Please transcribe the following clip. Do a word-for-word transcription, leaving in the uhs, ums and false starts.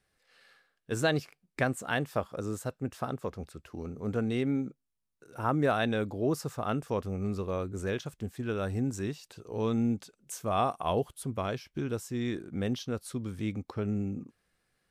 Es ist eigentlich ganz einfach. Also es hat mit Verantwortung zu tun. Unternehmen haben ja eine große Verantwortung in unserer Gesellschaft in vielerlei Hinsicht. Und zwar auch zum Beispiel, dass sie Menschen dazu bewegen können,